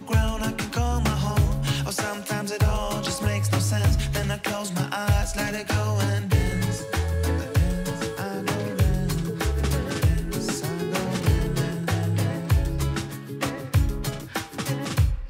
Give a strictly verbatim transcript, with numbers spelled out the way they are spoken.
ground I can call my home. Or sometimes it all just makes no sense. Then I close my eyes, let it go and dance. I go dance, I go dance.